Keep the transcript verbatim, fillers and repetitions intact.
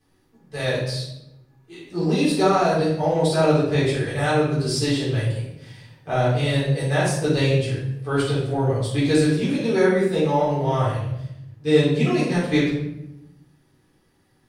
that it leaves God almost out of the picture and out of the decision-making. Uh, and, and that's the danger, first and foremost. Because if you can do everything online, then you don't even have to be